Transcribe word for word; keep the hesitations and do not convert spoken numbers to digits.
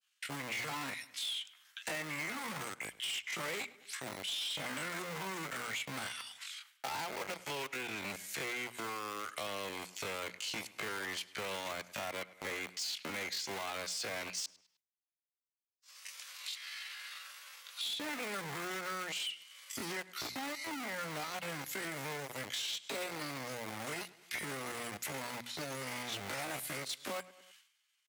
between giants, and you heard it straight from Senator Gruner's mouth. I would have voted in favor of the Keith Perry's bill. I thought it makes, makes a lot of sense. Senator Gruner's, you claim you're not in favor of extending the wait period for employees' benefits, but